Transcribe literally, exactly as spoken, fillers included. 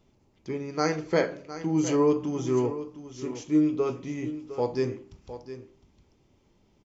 twenty nine Feb two zero two zero, sixteen thirty fourteen